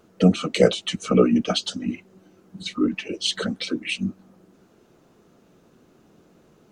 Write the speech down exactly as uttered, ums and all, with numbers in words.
Don't forget to follow your destiny through to its conclusion.